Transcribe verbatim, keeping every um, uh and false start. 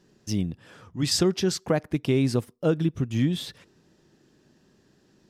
Researchers cracked the case of ugly produce